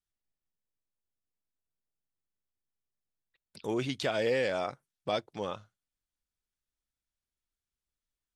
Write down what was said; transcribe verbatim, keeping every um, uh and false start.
O hikaye ya. Bakma.